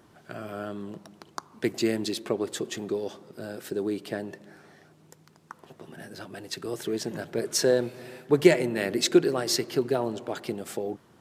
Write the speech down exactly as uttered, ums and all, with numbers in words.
Um, Big James is probably touch and go uh, for the weekend. There's not many to go through, isn't there? But um, we're getting there. It's good to, like, say, Kilgallen's back in the fold.